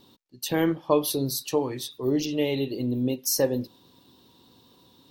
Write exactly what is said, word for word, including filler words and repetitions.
The term "Hobson's choice" originated in the mid-seventies.